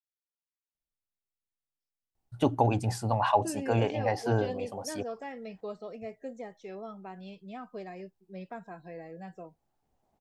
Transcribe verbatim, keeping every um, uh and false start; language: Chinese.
就狗已经失踪了好几个对，而月，应该且我我觉得是没什么希望。你那时候在美国的时候应该更加绝望吧？你你要回来又没办法回来的那种。